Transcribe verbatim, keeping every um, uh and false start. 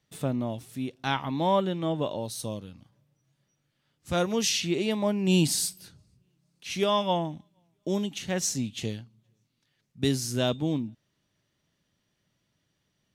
فنا فی اعمالنا و آثارنا. فرمود شیعه ما نیست. کی آقا؟ اون کسی که به زبون